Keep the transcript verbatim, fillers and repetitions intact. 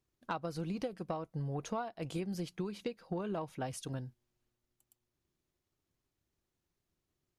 aber solider gebauten Motor ergeben sich durchweg hohe Laufleistungen.